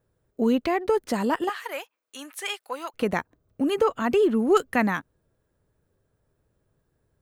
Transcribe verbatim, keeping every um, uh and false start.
Waiter ᱫᱚ ᱪᱟᱞᱟᱜ ᱞᱟᱦᱟᱨᱮ ᱤᱧ ᱥᱮᱡᱼᱮ ᱠᱚᱭᱚᱜ ᱠᱮᱫᱟ ᱾ ᱩᱱᱤ ᱫᱚ ᱟᱹᱰᱤᱭ ᱨᱩᱣᱟᱹᱜ ᱠᱟᱱᱟ ᱾